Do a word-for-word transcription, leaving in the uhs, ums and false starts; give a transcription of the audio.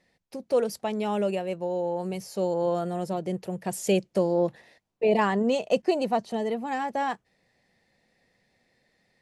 tutto lo spagnolo che avevo messo, non lo so, dentro un cassetto per anni e quindi faccio una telefonata.